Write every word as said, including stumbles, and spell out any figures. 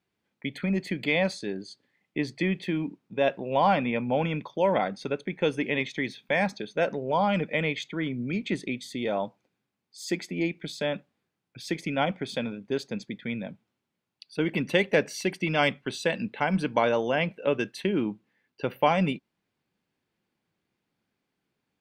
between the two gases is due to that line, the ammonium chloride. So that's because the N H three is faster. So that line of N H three reaches H C l sixty-eight percent, sixty-nine percent of the distance between them. So we can take that sixty-nine percent and times it by the length of the tube to find the